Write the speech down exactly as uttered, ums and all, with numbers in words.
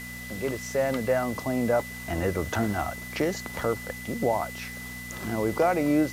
Get it sanded down, cleaned up, and it'll turn out just perfect. You watch. Now we've got to use